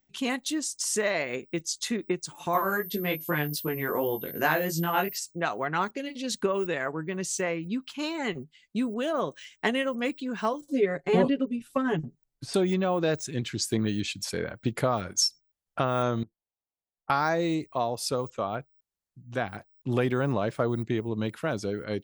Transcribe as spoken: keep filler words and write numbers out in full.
You can't just say it's too, it's hard to make friends when you're older. That is not, no, we're not going to just go there. We're going to say you can, you will, and it'll make you healthier and well, it'll be fun. So, you know, that's interesting that you should say that, because um, I also thought that later in life, I wouldn't be able to make friends. I, I